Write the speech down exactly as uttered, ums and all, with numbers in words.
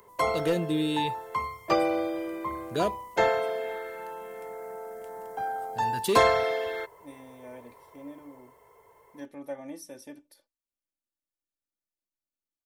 again the gap and the cheek. Eh, a ver, el género del protagonista, ¿cierto?